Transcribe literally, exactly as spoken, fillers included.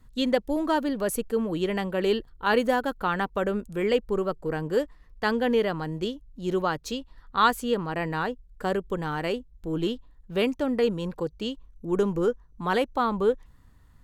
இந்தப் பூங்காவில் வசிக்கும் உயிரினங்களில் அரிதாகக் காணப்படும் வெள்ளைப் புருவக் குரங்கு, தங்க நிற மந்தி, இருவாச்சி, ஆசிய மரநாய், கருப்பு நாரை, புலி, வெண்தொண்டை மீன்கொத்தி, உடும்பு, மலைப்பாம்பு